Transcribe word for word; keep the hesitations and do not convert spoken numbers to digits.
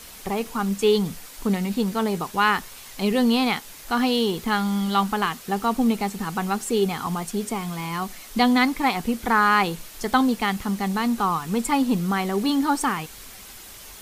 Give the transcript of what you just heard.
ไร้ความจริงคุณอนุทินก็เลยบอกว่าไอ้เรื่องนี้เนี่ยก็ให้ทางรองปลัดแล้วก็ผู้อำนวยการสถาบันวัคซีนเนี่ยออกมาชี้แจงแล้วดังนั้นใครอภิปรายจะต้องมีการทำการบ้านก่อนไม่ใช่เห็นไมค์แล้ววิ่งเข้าใส่